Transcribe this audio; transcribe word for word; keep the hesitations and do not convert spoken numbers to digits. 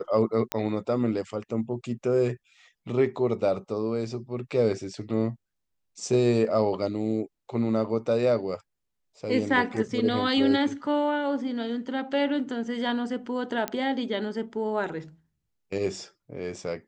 a, a- a uno también le falta un poquito de recordar todo eso porque a veces uno se ahoga en un- con una gota de agua, sabiendo que, Exacto, si por no hay ejemplo, una eso, escoba o si no hay un trapero, entonces ya no se pudo trapear y ya no se pudo barrer. eso, exacto.